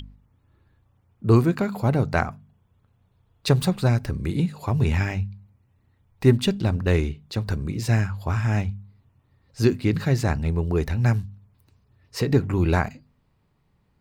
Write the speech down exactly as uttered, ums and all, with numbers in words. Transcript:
Đối với các khóa đào tạo chăm sóc da thẩm mỹ khóa mười hai, tiêm chất làm đầy trong thẩm mỹ da khóa hai, dự kiến khai giảng ngày mười tháng năm, sẽ được lùi lại